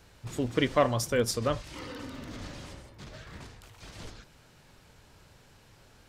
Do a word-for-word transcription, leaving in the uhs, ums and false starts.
Full free фарм остается, да?